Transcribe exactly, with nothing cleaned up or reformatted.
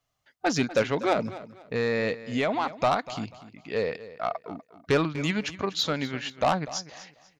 Mas ele tá jogando. É, e é um ataque, é, a, pelo nível de produção e nível de targets,